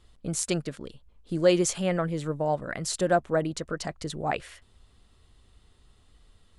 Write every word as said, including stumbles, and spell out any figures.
Instinctively, he laid his hand on his revolver and stood up ready to protect his wife.